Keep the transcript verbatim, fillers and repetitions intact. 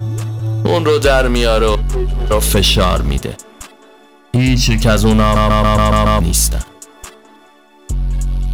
اون رو در میاره و فشار میده. هیچ یک از اونا نیستن.